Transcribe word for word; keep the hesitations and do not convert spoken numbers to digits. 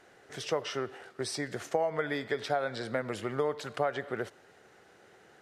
Infrastructure received a formal legal challenge as members will note to the project with a